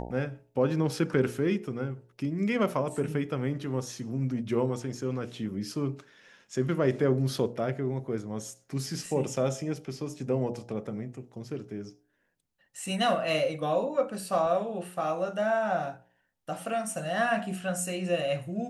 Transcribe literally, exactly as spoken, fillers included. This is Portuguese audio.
né? Pode não ser perfeito, né? Porque ninguém vai falar Sim. perfeitamente um segundo idioma sem ser o nativo. Isso sempre vai ter algum sotaque, alguma coisa, mas tu se Sim. esforçar assim, as pessoas te dão outro tratamento, com certeza. Sim, não, é igual o pessoal fala da, da França, né? Ah, que francês é, é rude.